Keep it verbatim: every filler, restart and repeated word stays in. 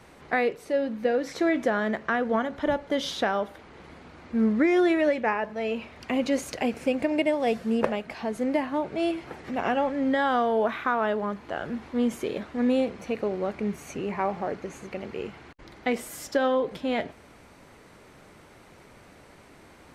Alright, so those two are done. I want to put up this shelf really, really badly. I just, I think I'm gonna like need my cousin to help me. And I don't know how I want them. Let me see. Let me take a look and see how hard this is gonna be. I still can't